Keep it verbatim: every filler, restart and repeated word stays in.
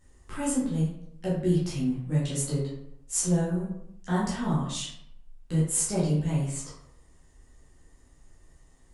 Presently, a beating registered, slow and harsh, but steady-paced.